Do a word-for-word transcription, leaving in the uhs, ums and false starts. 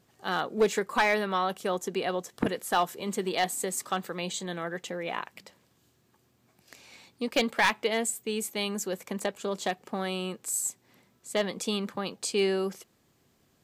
uh, which require the molecule to be able to put itself into the S-cis conformation in order to react. You can practice these things with conceptual checkpoints, seventeen point two,